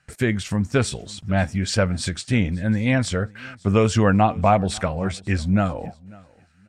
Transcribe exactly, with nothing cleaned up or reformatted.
figs from thistles, Matthew seven sixteen, and the answer, for those who are not Bible scholars, is no.